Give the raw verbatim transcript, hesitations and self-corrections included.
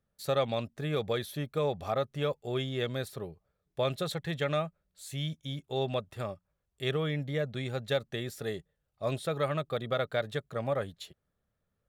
ଦେଶର ମନ୍ତ୍ରୀ ଓ ବୈଶ୍ୱିକ ଓ ଭାରତୀୟ ଓଇଏମ୍ଏସ୍ରୁ ପଞ୍ଚଷଠି ଜଣ ସିଇଓ ମଧ୍ୟ ଏରୋ ଇଣ୍ଡିଆ ଦୁଇହଜାର ତେଇଶରେ ଅଂଶଗ୍ରହଣ କରିବାର କାର୍ଯ୍ୟକ୍ରମ ରହିଛି ।